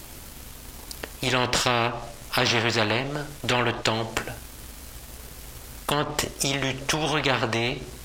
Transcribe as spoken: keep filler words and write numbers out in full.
Il entra à Jérusalem, dans le temple. Quand il eut tout regardé,